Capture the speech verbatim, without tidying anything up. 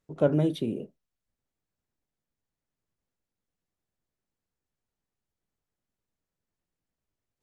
वो करना ही चाहिए।